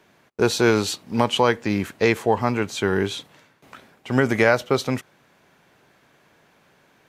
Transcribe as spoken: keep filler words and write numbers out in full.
This is much like the A four hundred series. To remove the gas piston,